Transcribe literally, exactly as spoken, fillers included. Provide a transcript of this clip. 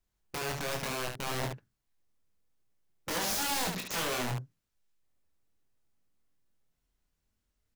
Ouais, ouais, ouais, ouais. Oh putain!